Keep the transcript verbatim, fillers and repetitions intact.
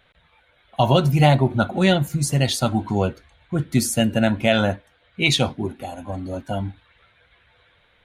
A vadvirágoknak olyan fűszeres szaguk volt, hogy tüsszentenem kellett, és a hurkára gondoltam.